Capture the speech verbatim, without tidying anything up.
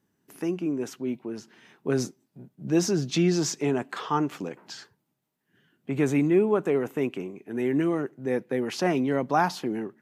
thinking this week was, was this is Jesus in a conflict. Because he knew what they were thinking, and they knew that they were saying, you're a blasphemer.